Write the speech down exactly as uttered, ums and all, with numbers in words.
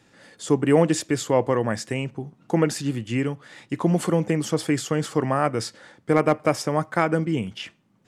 sobre onde esse pessoal parou mais tempo, como eles se dividiram e como foram tendo suas feições formadas pela adaptação a cada ambiente.